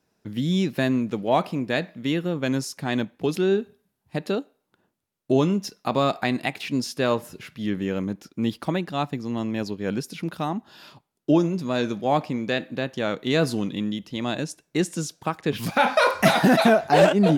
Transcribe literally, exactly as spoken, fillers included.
wie wenn The Walking Dead wäre, wenn es keine Puzzle hätte und aber ein Action-Stealth-Spiel wäre mit nicht Comic-Grafik, sondern mehr so realistischem Kram. Und weil The Walking Dead, Dead ja eher so ein Indie-Thema ist, ist es praktisch... ein Indie.